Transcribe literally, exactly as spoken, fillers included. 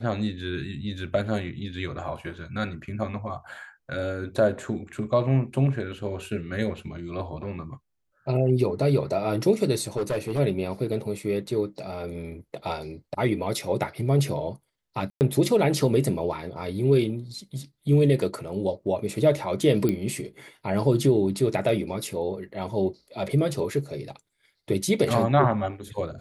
上一直一直班上有一直有的好学生。那你平常的话，呃，在初初高中中学的时候是没有什么娱乐活动的吗？嗯，有的有的，嗯，中学的时候在学校里面会跟同学就嗯嗯打羽毛球、打乒乓球啊，足球、篮球没怎么玩啊，因为因为那个可能我我们学校条件不允许啊，然后就就打打羽毛球，然后啊乒乓球是可以的，对，基本上哦，那还蛮不错的。